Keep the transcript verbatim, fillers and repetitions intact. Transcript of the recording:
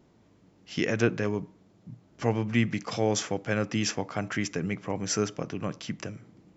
he added there will probably be calls for penalties for countries that make promises but do not keep them